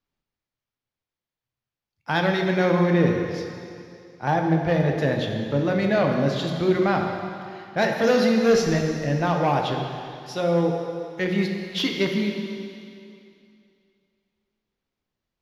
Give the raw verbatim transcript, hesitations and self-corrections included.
I don't even know who it is. I haven't been paying attention, but let me know and let's just boot him out. Right, for those of you listening and not watching, so if you if you